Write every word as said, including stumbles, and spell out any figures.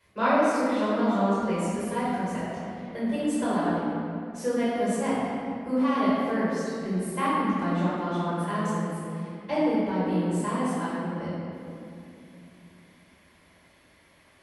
Marius took Jean Valjean's place beside Cosette, and things fell out. So that Cosette, who had at first been saddened by Jean Valjean's absence, ended by being satisfied with it.